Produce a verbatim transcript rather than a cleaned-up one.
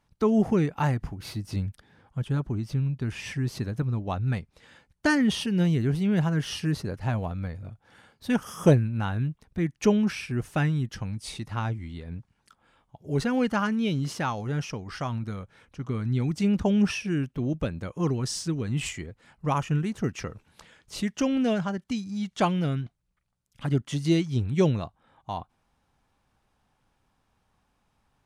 都会爱普希金啊，觉得普希金的诗写得这么的完美。但是呢，也就是因为他的诗写得太完美了，所以很难被忠实翻译成其他语言。我先为大家念一下我现在手上的这个牛津通识读本的俄罗斯文学 Russian Literature， 其中呢，它的第一章呢，它就直接引用了啊